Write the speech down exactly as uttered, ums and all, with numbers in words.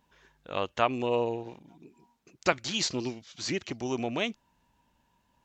Е, Там, е, там дійсно, ну звідки були моменти.